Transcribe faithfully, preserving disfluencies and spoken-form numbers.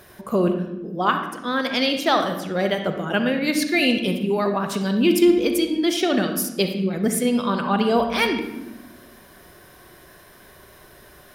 Code Locked On N H L. It's right at the bottom of your screen. If you are watching on YouTube, it's in the show notes. If you are listening on audio and